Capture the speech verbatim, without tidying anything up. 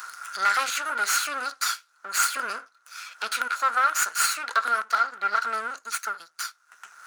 La région de Syunik, ou Siounie, est une province sud-orientale de l'Arménie historique.